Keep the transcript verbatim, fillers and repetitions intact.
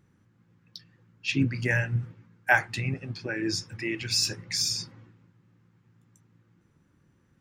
She began acting in plays at the age of six.